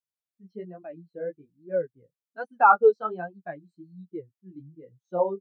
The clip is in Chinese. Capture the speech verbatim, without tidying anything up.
四千两百一十二点一二点，纳斯达克上扬一百一十一点四零点，收